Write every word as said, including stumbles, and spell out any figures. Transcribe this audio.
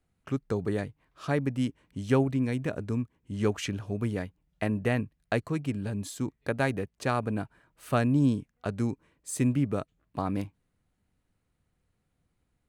ꯀꯟꯀ꯭ꯂꯨꯗ ꯇꯧꯕ ꯌꯥꯏ ꯍꯥꯏꯕꯗꯤ ꯌꯧꯔꯤꯉꯩꯗ ꯑꯗꯨꯝ ꯌꯧꯁꯤꯜꯍꯧꯕ ꯌꯥꯏ ꯑꯦꯟ ꯗꯦꯟ ꯑꯩꯈꯣꯏꯒꯤ ꯂꯟꯆꯁꯨ ꯀꯗꯥꯏꯗ ꯆꯥꯕꯅ ꯐꯅꯤ ꯑꯗꯨ ꯁꯤꯟꯕꯤꯕ ꯄꯥꯝꯃꯦ꯫